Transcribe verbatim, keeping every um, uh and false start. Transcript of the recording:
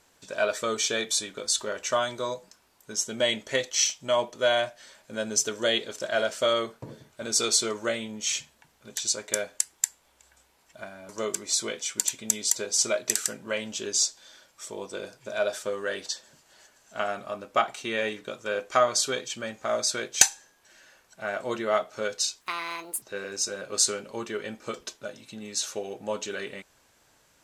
the L F O shape, so you've got a square triangle. There's the main pitch knob there, and then there's the rate of the L F O, and there's also a range, which is like a uh, rotary switch, which you can use to select different ranges for the, the L F O rate. And on the back here you've got the power switch, main power switch, uh, audio output, and there's uh, also an audio input that you can use for modulating.